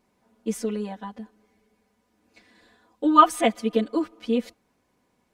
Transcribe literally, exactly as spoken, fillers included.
isolerad. Oavsett vilken uppgift